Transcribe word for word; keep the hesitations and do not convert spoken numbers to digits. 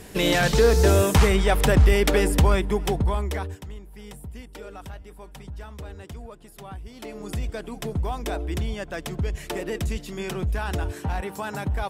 Ni adodo day after day best boy duku gonga min fi studio la khati fok fi jamba na jua Kiswahili muzika duku gonga binia tajube kede teach me rutana arifana ka